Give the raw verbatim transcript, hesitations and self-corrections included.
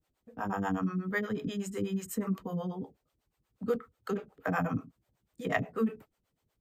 um, really easy, simple, good, good, um, yeah, good